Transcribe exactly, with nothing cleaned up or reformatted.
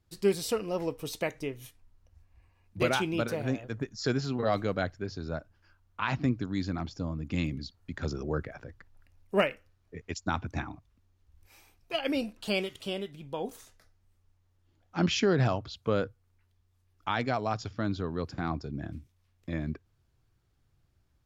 there's a certain level of perspective that but you I, need but to I think have. That, so this is where I'll go back to this is that I think the reason I'm still in the game is because of the work ethic. Right. It's not the talent. I mean, can it can it be both? I'm sure it helps, but I got lots of friends who are real talented, man. And